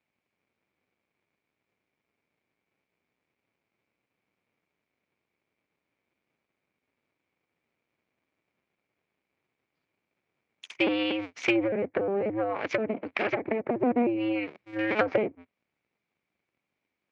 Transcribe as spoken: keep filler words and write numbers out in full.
Sí, sí, sobre todo eso, sobre o sea, creo que sobrevivir, no sé.